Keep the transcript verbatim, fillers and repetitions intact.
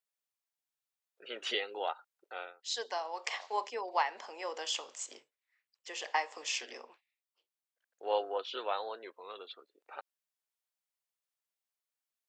你体验过啊？嗯，是的，我我有玩朋友的手机，就是 iPhone 十六。我我是玩我女朋友的手机，她